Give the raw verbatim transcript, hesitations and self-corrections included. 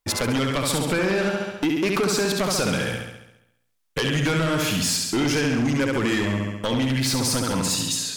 espagnole par son père et écossaise par sa mère. Elle lui donna un fils, Eugène Louis Napoléon, en mille huit cent cinquante-six.